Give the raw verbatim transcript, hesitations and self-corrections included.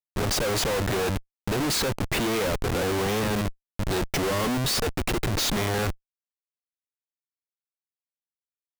once that was all good, then we set the P A up, and I ran the drums, like the kick and snare,